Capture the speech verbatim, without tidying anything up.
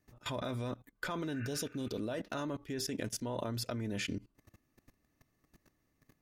however, common and designate a light armor-piercing and small arms ammunition.